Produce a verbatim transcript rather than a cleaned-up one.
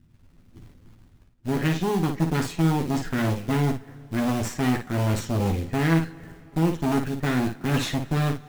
Le régime d'occupation israélien a lancé un assaut militaire contre l'hôpital Al-Shifa